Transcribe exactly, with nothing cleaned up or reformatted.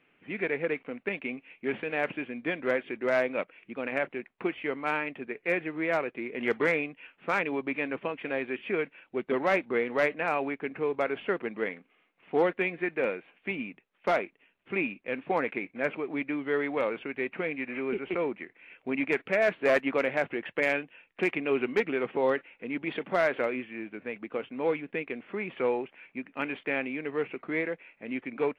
If you get a headache from thinking, your synapses and dendrites are drying up. You're going to have to push your mind to the edge of reality, and your brain finally will begin to function as it should with the right brain. Right now, we're controlled by the serpent brain. Four things it does: feed, fight, flee, and fornicate. And that's what we do very well. That's what they train you to do as a soldier. When you get past that, you're going to have to expand, clicking those amygdala for it, and you'll be surprised how easy it is to think, because the more you think in free souls, you understand the universal creator, and you can go